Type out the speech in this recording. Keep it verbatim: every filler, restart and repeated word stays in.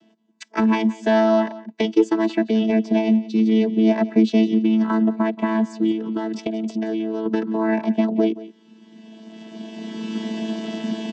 Alright, so thank you so much for being here today, Gigi. We appreciate you being on the podcast. We loved getting to know you a little bit more. I can't wait